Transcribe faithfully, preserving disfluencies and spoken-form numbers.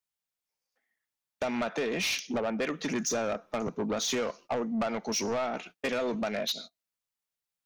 Tanmateix, la bandera utilitzada per la població albanokosovar era l'albanesa.